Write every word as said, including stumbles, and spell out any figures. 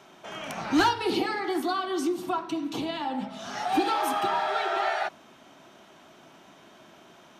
Let me hear it as loud as you fucking can. For those godly men.